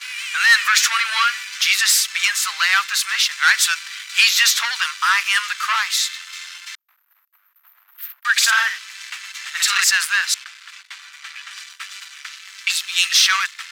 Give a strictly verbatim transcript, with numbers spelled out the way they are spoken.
And then verse twenty-one, Jesus begins to lay out this mission, right? So he's just told him, I am the Christ. We're excited until he says this. He's beginning to show it.